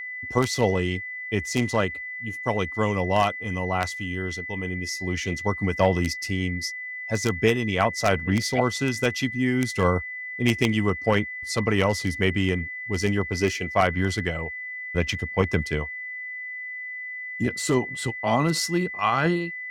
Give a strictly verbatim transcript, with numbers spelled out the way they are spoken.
personally, it seems like you've probably grown a lot in the last few years implementing these solutions, working with all these teams. Has there been any outside resources that you've used, or anything you would point somebody else who's maybe in, was in your position five years ago that you could point them to? Yeah. So, so honestly, I,